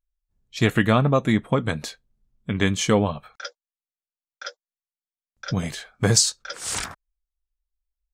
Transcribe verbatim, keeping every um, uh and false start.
She had forgotten about the appointment and didn't show up. Wait, this?